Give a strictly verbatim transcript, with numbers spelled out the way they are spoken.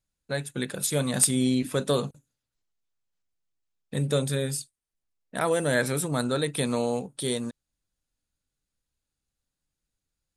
la explicación y así fue todo. Entonces, ah, bueno, a eso sumándole que no, que